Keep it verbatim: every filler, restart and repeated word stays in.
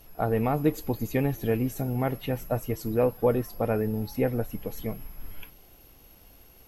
Además de exposiciones realizan marchas hacia Ciudad Juárez para denunciar la situación.